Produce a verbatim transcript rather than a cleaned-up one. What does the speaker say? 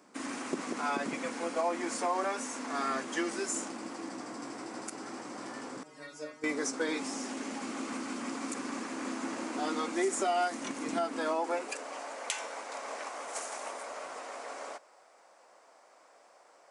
Uh, you can put all your sodas, uh, juices. There's a bigger space. And on this side, you have the oven.